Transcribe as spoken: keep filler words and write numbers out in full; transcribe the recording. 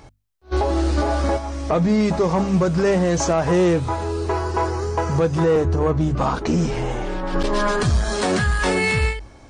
अभी तो हम बदले हैं साहेब, बदले तो अभी बाकी है।